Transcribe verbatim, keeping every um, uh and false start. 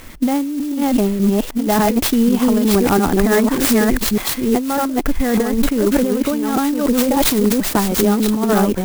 Then again, Dad and she Helen went on errands, and Mom prepared her too, for they were going out on a discussion inside on the morrow.